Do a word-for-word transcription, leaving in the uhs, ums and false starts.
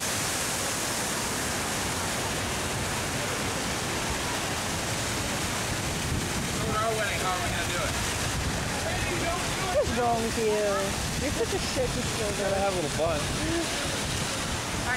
What's wrong with you? You're such a shit. You're gotta have a little fun.